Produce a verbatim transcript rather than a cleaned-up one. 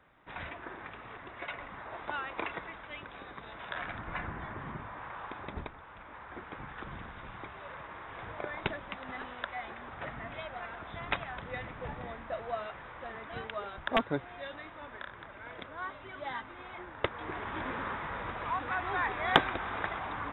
Okay. Yeah.